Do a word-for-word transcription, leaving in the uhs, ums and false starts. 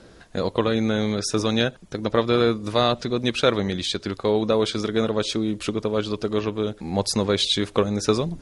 o kolejnym sezonie. Tak naprawdę dwa tygodnie przerwy mieliście, tylko udało się zregenerować sił i przygotować do tego, żeby mocno wejść w kolejny sezon?